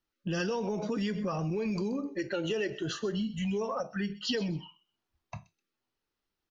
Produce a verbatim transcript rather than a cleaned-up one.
La langue employée par Mwengo est un dialecte swahili du Nord appelé Kiamu.